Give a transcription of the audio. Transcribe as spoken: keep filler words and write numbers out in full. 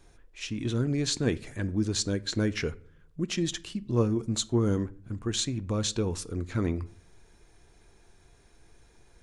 She is only a snake, and with a snake's nature, which is to keep low and squirm, and proceed by stealth and cunning.